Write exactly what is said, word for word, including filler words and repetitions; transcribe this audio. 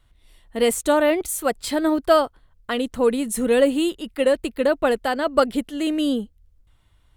Restaurant स्वच्छ नव्हतं आणि थोडी झुरळंही इकडं तिकडं पळताना बघितली मी.